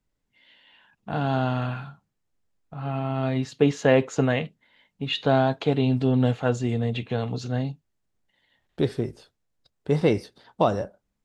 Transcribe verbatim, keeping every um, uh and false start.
A, a SpaceX, né, está querendo, né, fazer, né, digamos, né? Perfeito. Perfeito. Olha.